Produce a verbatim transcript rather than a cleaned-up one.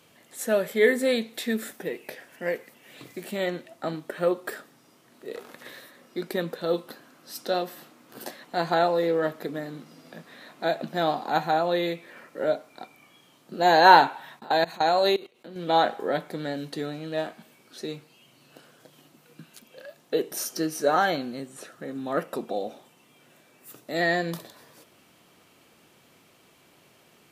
So here's a toothpick, right? You can um poke, you can poke stuff. I highly recommend. I, no, I highly, re nah, I highly not recommend doing that. See, its design is remarkable, and